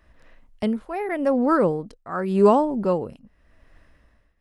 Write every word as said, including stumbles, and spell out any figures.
And where in the world are you all going?